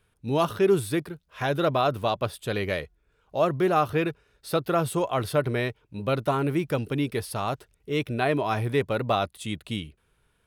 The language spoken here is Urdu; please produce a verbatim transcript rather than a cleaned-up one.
مؤخر الذکر حیدرآباد واپس چلے گئے اور بالآخر سترہ سو اٹھسٹھ میں برطانوی کمپنی کے ساتھ ایک نئے معاہدے پر بات چیت کی۔